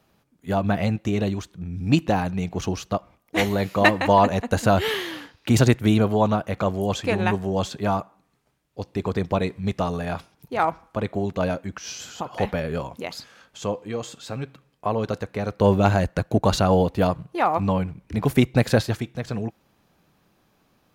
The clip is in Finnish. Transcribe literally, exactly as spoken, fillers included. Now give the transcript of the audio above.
ja mä en tiedä just mitään niin kuin susta ollenkaan, vaan että sä kisasit viime vuonna, eka vuosi, junnuvuosi, ja otti kotiin pari mitalleja, joo. pari kultaa ja yksi hopea. hopea joo. Yes. So, jos sä nyt aloitat ja kertoo vähän, että kuka sä oot ja joo. noin niin kuin fitnessessä ja fitnessen ulkopuolella.